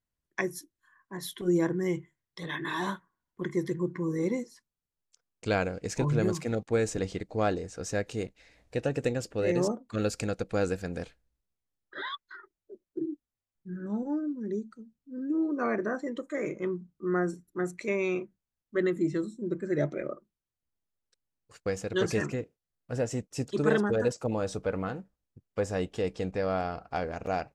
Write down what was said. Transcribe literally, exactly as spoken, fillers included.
a, es- a estudiarme de, de la nada porque tengo poderes. Claro, es que el problema Coño, es que no puedes elegir cuáles. O sea que, ¿qué tal que tengas poderes peor. con los que no te puedas defender? No, marico. No, la verdad siento que en- más, más que beneficioso, siento que sería peor. Uf, puede ser, No porque es sé. que, o sea, si, si tú Y para tuvieras rematar, poderes como de Superman, pues ahí que, ¿quién te va a agarrar?